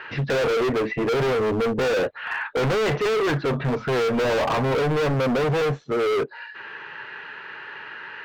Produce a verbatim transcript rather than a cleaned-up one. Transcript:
십자가를 의듯이 어려움이 있는데, 은행에 째를 좀 평소에 뭐 아무 의미 없는 넌센스